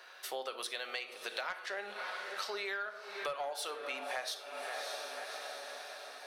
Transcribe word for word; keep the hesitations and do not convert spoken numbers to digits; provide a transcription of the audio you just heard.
that was going to make the doctrine clear, but also be past